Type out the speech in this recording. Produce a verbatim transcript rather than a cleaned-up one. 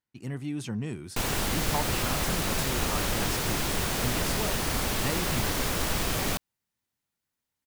The interviews or news, we call the shots on the Podcast. And guess what? Now you can